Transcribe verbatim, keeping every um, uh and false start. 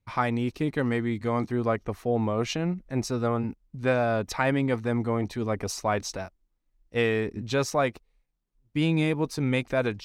high knee kick or maybe going through like the full motion. And so then the timing of them going to like a slide step, it just like being able to make that